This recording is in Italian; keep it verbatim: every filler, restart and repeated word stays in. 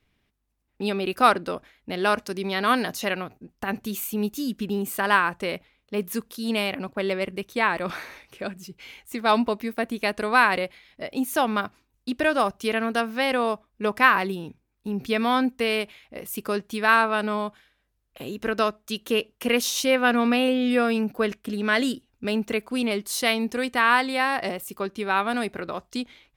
Io mi ricordo, nell'orto di mia nonna c'erano tantissimi tipi di insalate. Le zucchine erano quelle verde chiaro, che oggi si fa un po' più fatica a trovare. Eh, insomma, i prodotti erano davvero locali. In Piemonte eh, si coltivavano eh, i prodotti che crescevano meglio in quel clima lì, mentre qui nel centro Italia eh, si coltivavano i prodotti